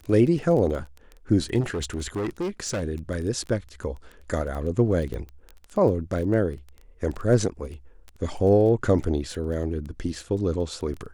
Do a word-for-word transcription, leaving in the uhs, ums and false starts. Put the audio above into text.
Lady Helena, whose interest was greatly excited by this spectacle, got out of the wagon, followed by Mary, and presently the whole company surrounded the peaceful little sleeper.